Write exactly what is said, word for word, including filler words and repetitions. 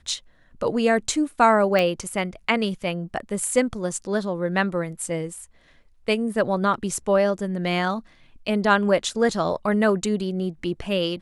but we are too far away to send anything but the simplest little remembrances, things that will not be spoiled in the mail, and on which little or no duty need be paid.